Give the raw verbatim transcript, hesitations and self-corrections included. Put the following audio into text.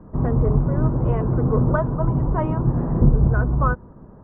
trying to improve and let, let me just tell you, it's not sponsored.